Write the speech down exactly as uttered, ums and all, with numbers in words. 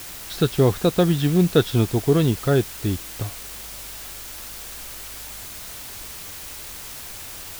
たちは再び自分たちのところに帰っていった。